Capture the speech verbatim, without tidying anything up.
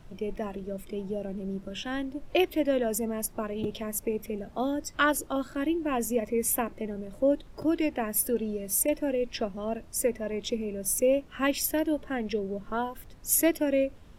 دریافت یا را نمی باشند، ابتدا لازم است برای کسب اطلاعات از آخرین وضعیت ثبت نام خود کد دستوری ستاره چهار ستاره چهل و سه هشتصد و پنجاه و هفت ستاره